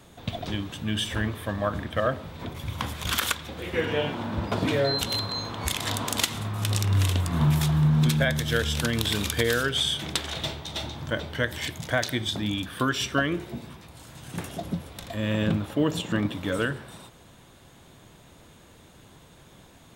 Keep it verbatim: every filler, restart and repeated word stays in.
New, new string from Martin Guitar. Take care, Jen. See ya. We package our strings in pairs. Package the first string and the fourth string together.